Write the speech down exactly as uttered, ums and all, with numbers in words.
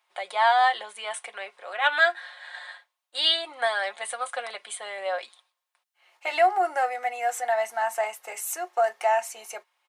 tallada los días que no hay programa. Y nada, empecemos con el episodio de hoy. Hello mundo, bienvenidos una vez más a este su podcast Ciencia